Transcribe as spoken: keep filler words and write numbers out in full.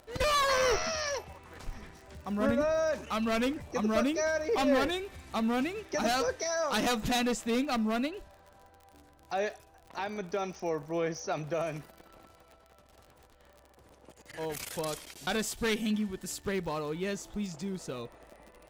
No! I'm running. Run! I'm running. Get I'm running. I'm running. I'm running. Get I the have, fuck out! I have Panda's thing. I'm running. I I'm done for, boys. I'm done. Oh fuck! I gotta spray Hangy with the spray bottle. Yes, please do so.